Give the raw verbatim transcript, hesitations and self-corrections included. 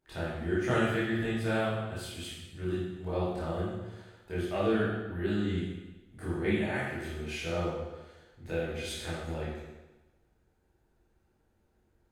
time you're trying to figure things out. That's just really well done. There's other really great actors in the show that are just kind of like